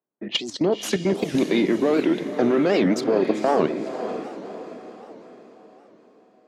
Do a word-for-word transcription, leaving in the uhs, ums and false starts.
is not significantly eroded and remains well defined.